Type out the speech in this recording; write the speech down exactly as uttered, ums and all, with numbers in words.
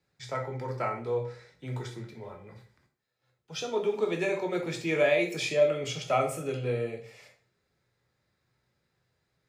sta comportando in quest'ultimo anno. Possiamo dunque vedere come questi rate siano in sostanza delle